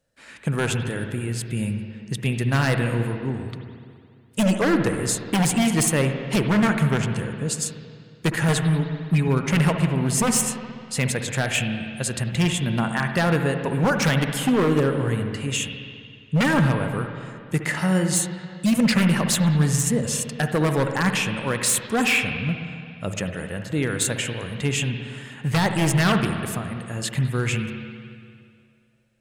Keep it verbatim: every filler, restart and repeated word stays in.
Conversion therapy is being is being denied and overruled. In the old days, it was easy to say, hey, we're not conversion therapists, because we, we were trying to help people resist same-sex attraction as a temptation and not act out of it, but we weren't trying to cure their orientation. Now, however, because even trying to help someone resist at the level of action or expression of gender identity or sexual orientation, that is now being defined as conversion